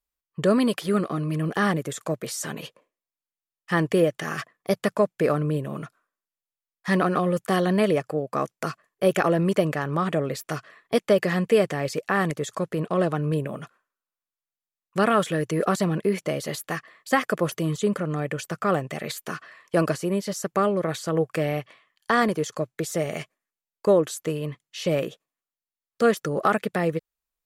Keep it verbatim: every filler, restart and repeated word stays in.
Dominic Jun on minun äänityskopissani. Hän tietää, että koppi on minun. Hän on ollut täällä neljä kuukautta, eikä ole mitenkään mahdollista, etteikö hän tietäisi äänityskopin olevan minun. Varaus löytyy aseman yhteisestä, sähköpostiin synkronoidusta kalenterista, jonka sinisessä pallurassa lukee äänityskoppi C, Goldstein, Shay. Toistuu arkipäivi.